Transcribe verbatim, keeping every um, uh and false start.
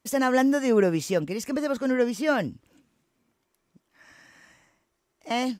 Están hablando de Eurovisión. ¿Queréis que empecemos con Eurovisión? ¿Eh?